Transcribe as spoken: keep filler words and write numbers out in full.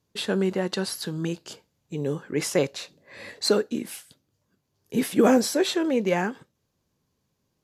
social media just to make, you know, research. So if if you are on social media